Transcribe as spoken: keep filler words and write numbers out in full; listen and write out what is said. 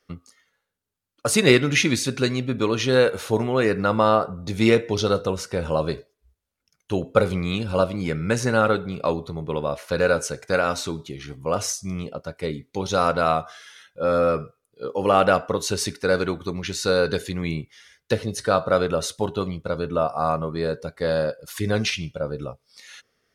Asi nejjednodušší vysvětlení by bylo, že Formule jedna má dvě pořadatelské hlavy. Tou první hlavní je Mezinárodní automobilová federace, která soutěž vlastní a také ji pořádá, ovládá procesy, které vedou k tomu, že se definují technická pravidla, sportovní pravidla a nově také finanční pravidla.